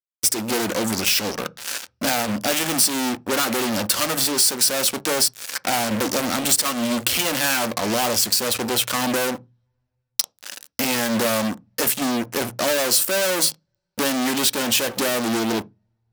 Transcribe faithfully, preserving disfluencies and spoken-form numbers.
to get it over the shoulder. Um, as you can see, we're not getting a ton of success with this, um, but I'm just telling you, you can have a lot of success with this combo. And um, if you if all else fails, then you're just going to check down to your little